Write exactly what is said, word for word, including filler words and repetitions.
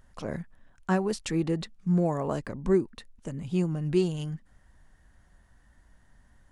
I was treated more like a brute than a human being.